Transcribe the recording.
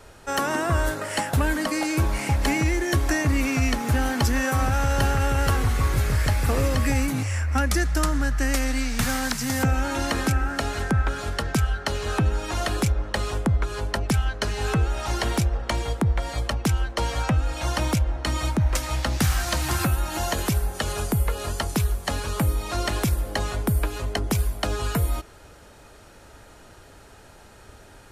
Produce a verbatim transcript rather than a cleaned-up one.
अज तो मैं तेरी रांझिया